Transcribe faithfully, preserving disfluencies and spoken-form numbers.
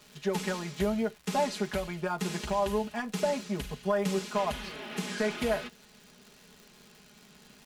Joe Kelly Junior Thanks for coming down to the car room, and thank you for playing with cars. Take care.